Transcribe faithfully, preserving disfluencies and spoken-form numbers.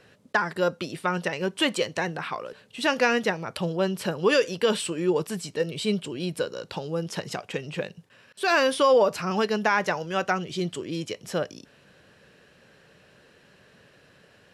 打个比方，讲一个最简单的好了，就像刚刚讲嘛，同温层，我有一个属于我自己的女性主义者的同温层小圈圈。虽然说我常常会跟大家讲我们要当女性主义检测仪，